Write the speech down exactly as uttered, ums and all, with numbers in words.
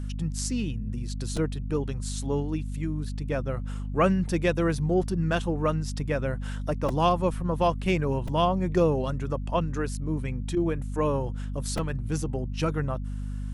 and seen these deserted buildings slowly fuse together, run together as molten metal runs together, like the lava from a volcano of long ago under the ponderous moving to and fro of some invisible juggernaut.